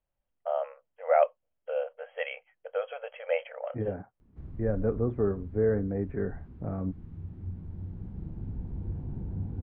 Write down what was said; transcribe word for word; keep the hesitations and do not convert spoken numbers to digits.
um, throughout the, the city. But those are the two major ones. Yeah, yeah, th- those were very major. Um,